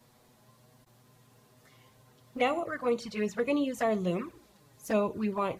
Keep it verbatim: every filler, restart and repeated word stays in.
Now what we're going to do is we're going to use our loom. So we want